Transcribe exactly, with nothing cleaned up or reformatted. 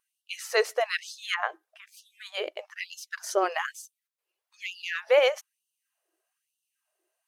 es esta energía que fluye entre las personas y a la vez